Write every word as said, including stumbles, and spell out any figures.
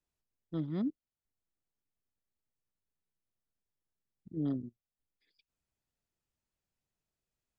Hı hı. Hımm.